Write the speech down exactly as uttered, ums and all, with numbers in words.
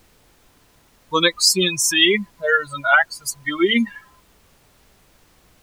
Linux C N C, there's an Axis G U I.